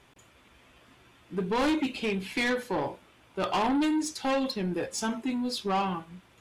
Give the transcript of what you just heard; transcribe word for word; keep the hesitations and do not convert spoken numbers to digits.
The boy became fearful; the omens told him that something was wrong.